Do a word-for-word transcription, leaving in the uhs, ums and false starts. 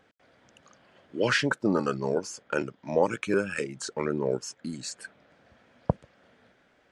Washington on the north and Motueka Heights on the northeast.